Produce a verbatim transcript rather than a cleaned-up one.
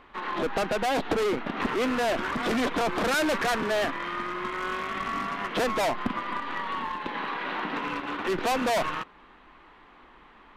settanta destri, in sinistro Frankan, cento, in fondo